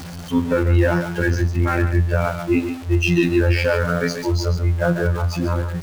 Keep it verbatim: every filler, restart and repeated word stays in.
Tuttavia, tre settimane più tardi, decide di lasciare la responsabilità della nazionale